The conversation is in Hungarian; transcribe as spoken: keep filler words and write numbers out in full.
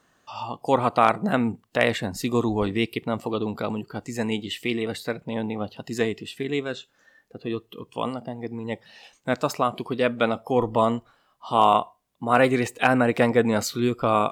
a korhatár nem teljesen szigorú, hogy végképp nem fogadunk el, mondjuk ha tizennégy és fél éves szeretné jönni, vagy ha tizenhét és fél éves, tehát hogy ott, ott vannak engedmények. Mert azt láttuk, hogy ebben a korban, ha már egyrészt elmerik engedni a szülők a,